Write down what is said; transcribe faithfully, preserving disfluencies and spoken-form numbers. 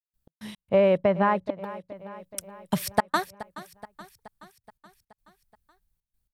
ε, παιδάκια. Αυτά.